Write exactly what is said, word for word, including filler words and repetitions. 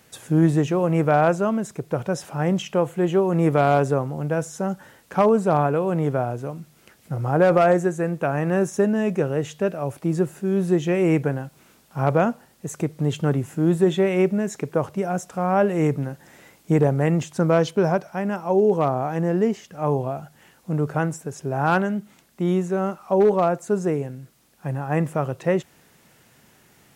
Das physische Universum, es gibt auch das feinstoffliche Universum und das kausale Universum. Normalerweise sind deine Sinne gerichtet auf diese physische Ebene. Aber es gibt nicht nur die physische Ebene, es gibt auch die Astralebene. Jeder Mensch zum Beispiel hat eine Aura, eine Lichtaura. Und du kannst es lernen, diese Aura zu sehen. Eine einfache Technik.